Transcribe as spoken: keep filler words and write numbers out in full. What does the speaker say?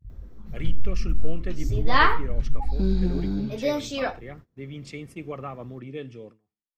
Ritto sul ponte di prua del piroscafo, mm-hmm. per lo riconduceva in patria, De Vincenzi guardava morire il giorno.